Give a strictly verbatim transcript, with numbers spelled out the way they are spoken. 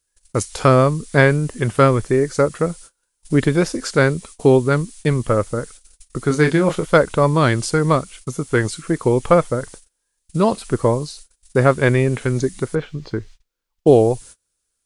as term, end, infirmity, et cetera, we to this extent call them imperfect, because they do not affect our mind so much as the things which we call perfect, not because they have any intrinsic deficiency, or